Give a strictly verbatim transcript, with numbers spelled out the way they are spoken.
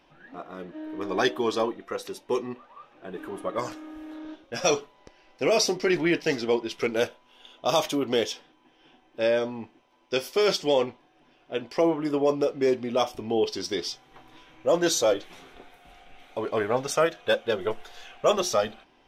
And when the light goes out, you press this button and it comes back on. Now, there are some pretty weird things about this printer, I have to admit. Um, the first one, and probably the one that made me laugh the most, is this. Around this side, are we, are we around the side? There, there we go. Around the side,